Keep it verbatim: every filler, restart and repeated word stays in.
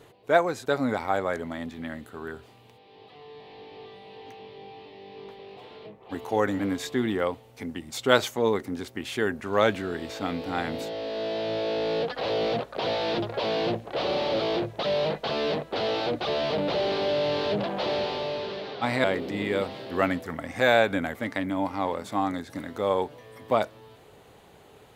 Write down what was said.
That was definitely the highlight of my engineering career. Recording in the studio can be stressful, it can just be sheer drudgery sometimes. I had an idea running through my head, and I think I know how a song is going to go, but